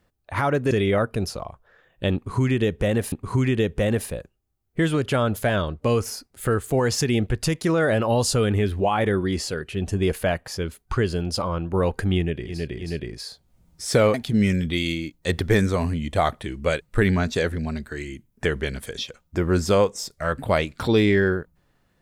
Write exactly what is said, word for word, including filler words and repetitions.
How did the city Arkansas? And who did it benefit? Who did it benefit? Here's what John found, both for Forest City in particular and also in his wider research into the effects of prisons on rural communities. communities. So that community, it depends on who you talk to, but pretty much everyone agreed they're beneficial. The results are quite clear.